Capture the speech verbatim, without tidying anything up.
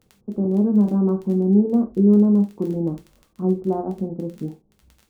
tener una rama femenina y una masculina, aisladas entre sí.